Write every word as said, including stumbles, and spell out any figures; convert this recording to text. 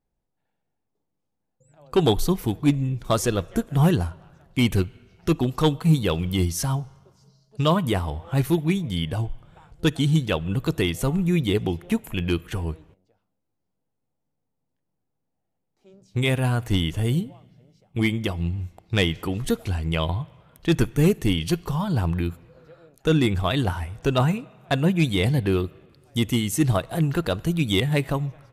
Có một số phụ huynh họ sẽ lập tức nói là kỳ thực tôi cũng không có hy vọng về sau nó giàu hay phú quý gì đâu, tôi chỉ hy vọng nó có thể sống vui vẻ một chút là được rồi. Nghe ra thì thấy nguyện vọng này cũng rất là nhỏ, trên thực tế thì rất khó làm được. Tôi liền hỏi lại, tôi nói anh nói vui vẻ là được, vậy thì xin hỏi anh có cảm thấy vui vẻ hay không?